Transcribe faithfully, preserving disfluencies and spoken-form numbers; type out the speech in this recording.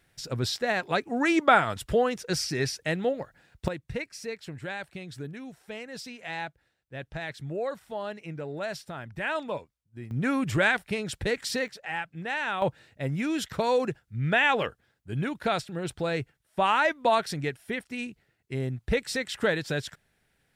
of a stat like rebounds, points, assists, and more. Play Pick Six from DraftKings, the new fantasy app that packs more fun into less time. Download the new DraftKings Pick Six app now and use code Maller. The new customers play five bucks and get fifty in Pick Six credits. That's